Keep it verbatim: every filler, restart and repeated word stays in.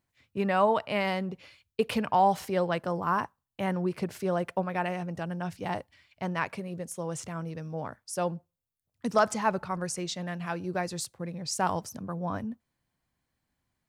you know, and it can all feel like a lot. And we could feel like, oh my God, I haven't done enough yet. And that can even slow us down even more. So I'd love to have a conversation on how you guys are supporting yourselves, number one.